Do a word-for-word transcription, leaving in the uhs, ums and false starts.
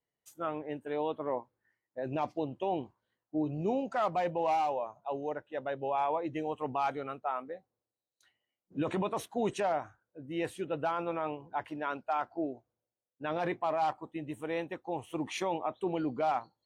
ng entre otros, napuntong, kung nunca vai boawa, agora que vai boawa, e tem outro barrio nan tambe. Lo que bota escucha de ciudadano ng aqui na Antaku, nangariparako tin diferente construksyon at tumulugar